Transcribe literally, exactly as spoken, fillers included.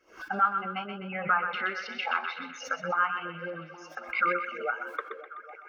among the many nearby tourist attractions of lying ruins of Caligula.